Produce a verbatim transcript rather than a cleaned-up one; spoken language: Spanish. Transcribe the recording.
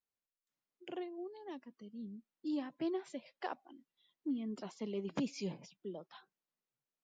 Reúnen a Catherine y apenas escapan, mientras el edificio explota.